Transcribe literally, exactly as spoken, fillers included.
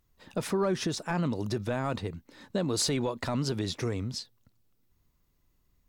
A ferocious animal devoured him. Then we'll see what comes of his dreams.